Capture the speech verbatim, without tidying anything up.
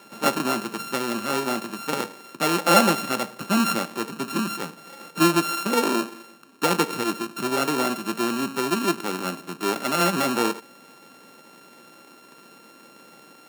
what he wanted to say and how he wanted to say it. But he almost had a contest with the producer. He was so dedicated to what he wanted to do, and he believed what he wanted to do. And I remember